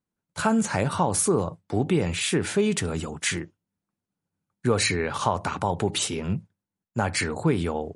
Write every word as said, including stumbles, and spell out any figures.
贪财好色不辨是非者有之。若是好打抱不平，那只会有